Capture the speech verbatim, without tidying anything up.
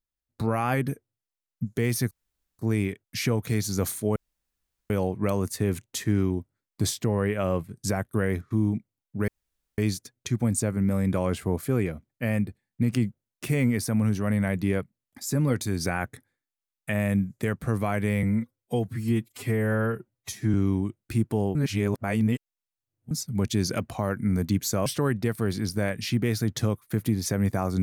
Bride basically showcases a foil relative to the story of Zach Gray, who raised two point seven million dollars for Ophelia. And Nikki King is someone who's running an idea similar to Zach, and they're providing opiate care to people, which is a part in the Deep South. The story differs is that she basically took fifty to seventy thousand